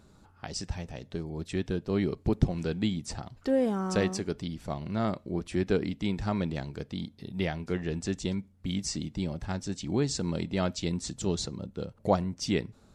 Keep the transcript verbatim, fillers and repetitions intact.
还是太太对，我觉得都有不同的立场。对啊，在这个地方，那我觉得一定他们两个地两个人之间彼此一定有他自己为什么一定要坚持做什么的关键。